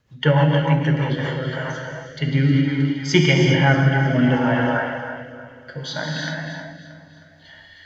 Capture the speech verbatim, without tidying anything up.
don't think that those are shortcuts. To do secant, you have to do one divided by cosine.